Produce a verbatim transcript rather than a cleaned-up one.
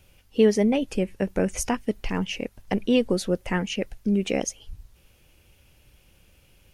He was a native of both Stafford Township and Eagleswood Township, New Jersey.